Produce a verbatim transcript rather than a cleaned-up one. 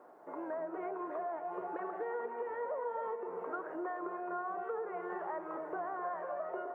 منها من غير كاس سخنة من عطر الأنفاس.